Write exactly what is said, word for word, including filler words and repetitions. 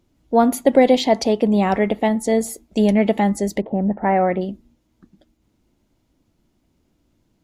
Once the British had taken the outer defences, the inner defences became the priority.